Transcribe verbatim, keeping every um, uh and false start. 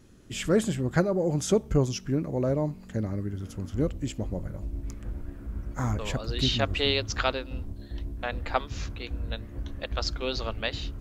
Ich weiß nicht, man kann aber auch in Third Person spielen, aber leider, keine Ahnung, wie das jetzt funktioniert. Ich mach mal weiter. Ah, so, ich hab also ich habe hier jetzt gerade einen kleinen Kampf gegen einen etwas größeren Mech.